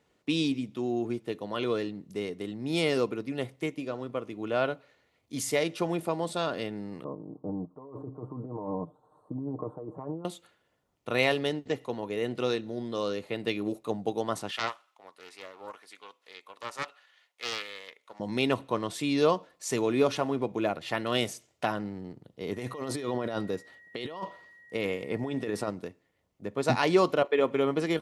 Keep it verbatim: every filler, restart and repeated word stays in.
espíritus, ¿viste? Como algo del, de, del miedo, pero tiene una estética muy particular y se ha hecho muy famosa en, en todos estos últimos cinco o seis años. Realmente es como que dentro del mundo de gente que busca un poco más allá, como te decía, de Borges y eh, Cortázar, eh, como menos conocido, se volvió ya muy popular. Ya no es tan eh, desconocido como era antes, pero eh, es muy interesante. Después hay otra, pero, pero me parece que